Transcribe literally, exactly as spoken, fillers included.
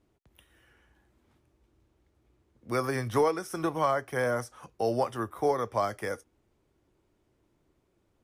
Whether you enjoy listening to podcasts or want to record a podcast,